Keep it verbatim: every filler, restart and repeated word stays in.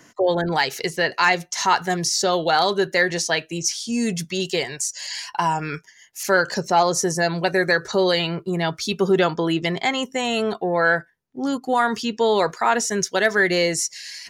goal in life is that I've taught them so well that they're just like these huge beacons um, for Catholicism, whether they're pulling, you know, people who don't believe in anything or lukewarm people or Protestants, whatever it is.